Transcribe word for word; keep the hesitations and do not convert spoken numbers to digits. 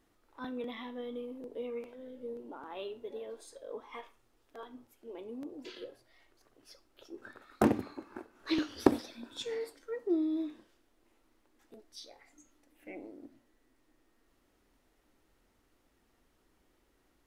I'm gonna have a new area to do my videos, so have fun seeing my new videos. It's gonna be so cute. I don't make it just for me. Just for me.